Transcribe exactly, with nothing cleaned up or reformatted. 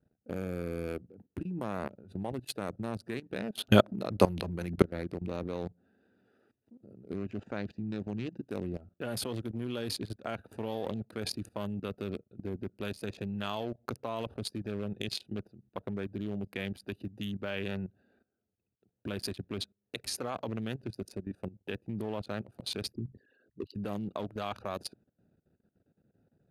uh, prima zijn mannetje staat naast Game Pass, ja. nou, dan, dan ben ik bereid om daar wel een eurotje of vijftien voor neer te tellen, ja. Ja, en zoals ik het nu lees is het eigenlijk vooral een kwestie van dat de, de, de PlayStation Now catalogus die er dan is met pak een beetje driehonderd games, dat je die bij een PlayStation Plus extra abonnement, dus dat zou die van dertien dollar zijn of van zestien, dat je dan ook daar gratis